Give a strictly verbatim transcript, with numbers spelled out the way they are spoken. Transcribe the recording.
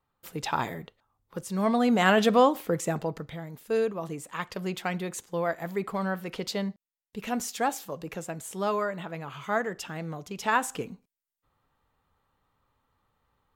tired. What's normally manageable, for example, preparing food while he's actively trying to explore every corner of the kitchen, becomes stressful because I'm slower and having a harder time multitasking.